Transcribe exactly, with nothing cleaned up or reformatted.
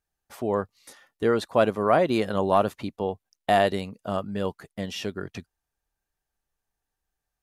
Therefore, there is quite a variety and a lot of people adding uh, milk and sugar to